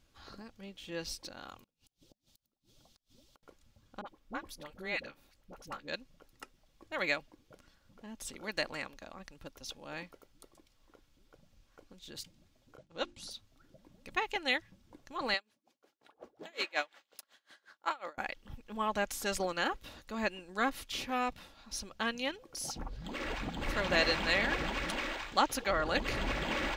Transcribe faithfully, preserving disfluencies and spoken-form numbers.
Let me just, um... Oh, I'm still creative. That's not good. There we go. Let's see, where'd that lamb go? I can put this away. Let's just... Whoops. Get back in there. Come on, lamb. There you go. Alright. While that's sizzling up, go ahead and rough chop some onions. Throw that in there. Lots of garlic.